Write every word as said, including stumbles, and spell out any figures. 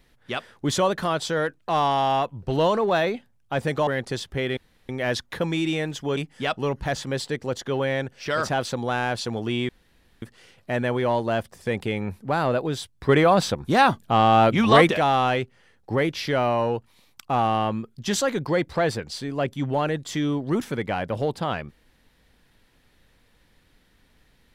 Yep. We saw the concert. Uh, blown away. I think all we're anticipating as comedians would be. Yep. A little pessimistic. Let's go in. Sure. Let's have some laughs and we'll leave. And then we all left thinking, wow, that was pretty awesome. Yeah. Uh, you loved it. Great guy. Great show. Um, just like a great presence. Like you wanted to root for the guy the whole time.